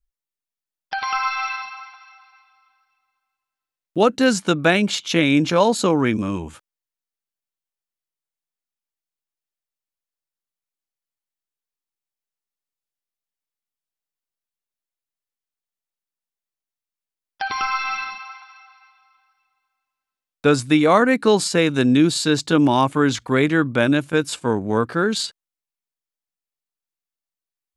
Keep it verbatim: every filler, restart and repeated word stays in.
What does the bank's change also remove? Does the article say the new system offers greater benefits for workers?